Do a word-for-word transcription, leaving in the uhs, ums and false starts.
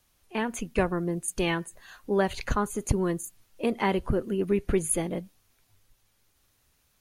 Anti-government stance left constituents inadequately represented.